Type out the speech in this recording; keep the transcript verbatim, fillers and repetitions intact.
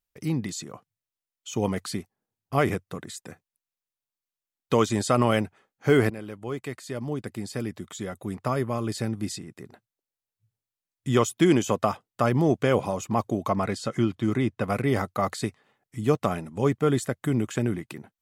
indisio, suomeksi aihetodiste. Toisin sanoen, höyhenelle voi keksiä muitakin selityksiä kuin taivaallisen visiitin. Jos tyynysota tai muu peuhaus makuukamarissa yltyy riittävän riehakkaaksi, jotain voi pölistä kynnyksen ylikin.